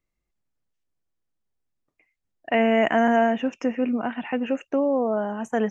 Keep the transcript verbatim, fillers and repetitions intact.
آه، انا شفت فيلم، اخر حاجه شفته آه، عسل